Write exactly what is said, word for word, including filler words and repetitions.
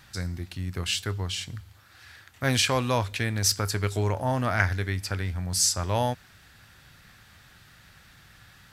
زندگی داشته باشیم و انشاءالله که نسبت به قرآن و اهل بیت علیهم السلام